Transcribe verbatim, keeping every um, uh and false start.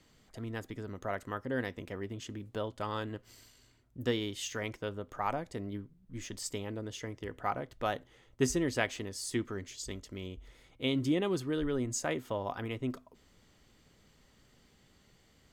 I mean, that's because I'm a product marketer, and I think everything should be built on the strength of the product, and you you should stand on the strength of your product. But this intersection is super interesting to me, and Deanna was really, really insightful. I mean, I think